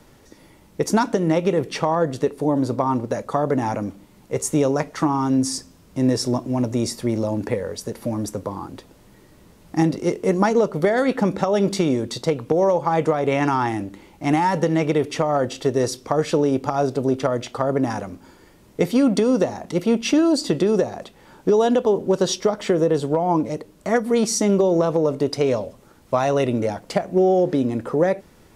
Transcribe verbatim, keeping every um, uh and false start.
It's not the negative charge that forms a bond with that carbon atom, it's the electrons in this one of these three lone pairs that forms the bond. And it, it might look very compelling to you to take borohydride anion and add the negative charge to this partially positively charged carbon atom. If you do that, if you choose to do that, you'll end up with a structure that is wrong at every single level of detail, violating the octet rule, being incorrect.